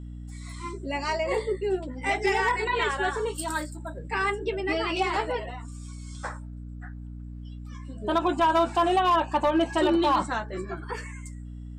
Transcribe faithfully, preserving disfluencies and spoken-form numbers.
लगा लेना कान के बिना तो कुछ ज्यादा उत्ता नहीं लगा रखा, थोड़ा नीचे लगता।